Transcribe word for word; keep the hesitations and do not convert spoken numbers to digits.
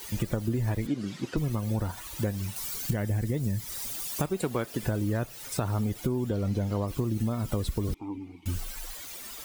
yang kita beli hari ini itu memang murah dan nggak ada harganya. Tapi coba kita lihat saham itu dalam jangka waktu lima atau sepuluh tahun.